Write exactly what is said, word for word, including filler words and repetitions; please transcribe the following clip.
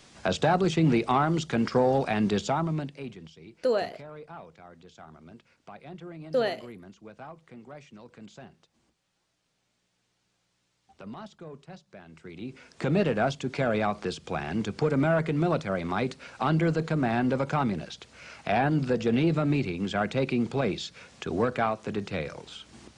establishing the Arms Control and Disarmament Agency to carry out our disarmament by entering into agreements without congressional consent. The Moscow Test Ban Treaty committed us to carry out this plan to put American military might under the command of a communist, and the Geneva meetings are taking place to work out the details.